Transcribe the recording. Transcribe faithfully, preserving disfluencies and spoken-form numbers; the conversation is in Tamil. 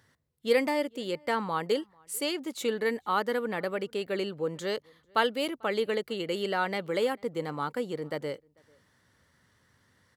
இரண்டாயிரத்து எட்டாம் ஆண்டில், சேவ் தி சில்ட்ரன் ஆதரவு நடவடிக்கைகளில் ஒன்று பல்வேறு பள்ளிகளுக்கு இடையிலான விளையாட்டு தினமாக இருந்தது.